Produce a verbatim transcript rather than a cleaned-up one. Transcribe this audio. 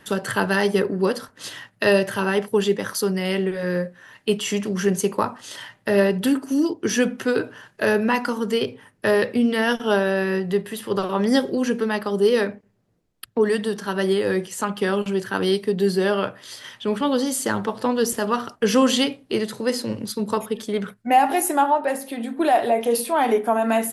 soit travail ou autre, euh, travail, projet personnel, euh, études ou je ne sais quoi. Euh, du coup, je peux euh, m'accorder euh, une heure euh, de plus pour dormir ou je peux m'accorder, euh, au lieu de travailler euh, cinq heures, je vais travailler que deux heures. Donc je pense aussi que c'est important de savoir jauger et de trouver son, son propre équilibre. Mais après, c'est marrant parce que du coup, la, la question, elle est quand même assez